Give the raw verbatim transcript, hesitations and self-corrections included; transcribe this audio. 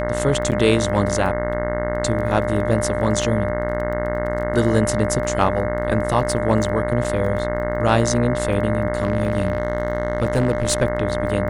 The first two days one is apt to have the events of one's journey, little incidents of travel, and thoughts of one's work and affairs, rising and fading and coming again. But then the perspectives begin.